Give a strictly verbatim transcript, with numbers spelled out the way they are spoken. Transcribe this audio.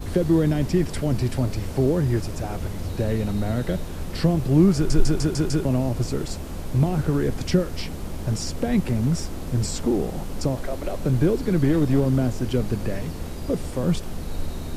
February nineteenth, twenty twenty-four. Here's what's happening today in America. Trump loses on officers, mockery of the church, and spankings in school. It's all coming up, and Bill's going to be here with your message of the day. But first,